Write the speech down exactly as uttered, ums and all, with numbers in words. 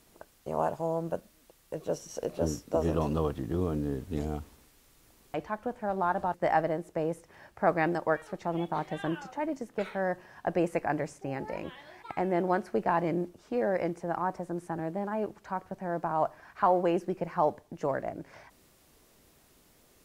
you know, at home, but it just, it just doesn't. You don't know what you're doing, yeah. I talked with her a lot about the evidence-based program that works for children with autism to try to just give her a basic understanding. And then once we got in here into the Autism Center, then I talked with her about how ways we could help Jordan.